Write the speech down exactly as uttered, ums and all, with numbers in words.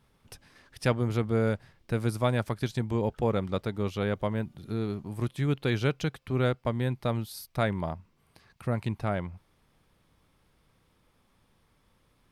chciałbym, żeby te wyzwania faktycznie były oporem, dlatego że ja pamiętam, wróciły tutaj rzeczy, które pamiętam z Time'a, Crank in Time.